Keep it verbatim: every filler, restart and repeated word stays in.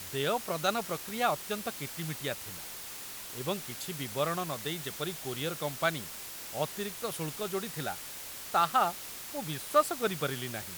ଦେୟ ପ୍ରଦାନ ପ୍ରକ୍ରିୟା ଅତ୍ୟନ୍ତ କିଟିମିଟିଆ ଥିଲା, ଏବଂ କିଛି ବିବରଣ ନ ଦେଇ ଯେପରି କୋରିଅର କମ୍ପାନୀ ଅତିରିକ୍ତ ଶୁଳ୍କ ଯୋଡ଼ିଥିଲା, ତାହା ମୁଁ ବିଶ୍ୱାସ କରିପାରିଲି ନାହିଁ।